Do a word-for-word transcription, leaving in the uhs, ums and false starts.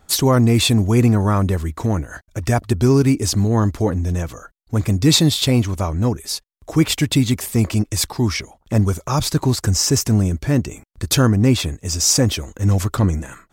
To our nation waiting around every corner, adaptability is more important than ever. When conditions change without notice, quick strategic thinking is crucial. And with obstacles consistently impending, determination is essential in overcoming them.